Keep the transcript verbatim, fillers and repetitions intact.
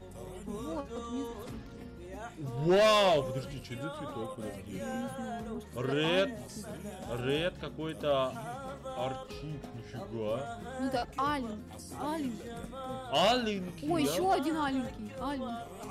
Вау, подожди, что это цветок? Подожди. Ред. Ред какой-то арчит, нифига. Ну это ален. Ален. Аленький. Ой, еще один аленький. Ален.